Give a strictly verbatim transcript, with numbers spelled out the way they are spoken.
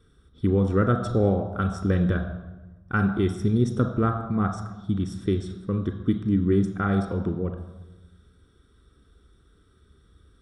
He was rather tall and slender, and a sinister black mask hid his face from the quickly raised eyes of the warden.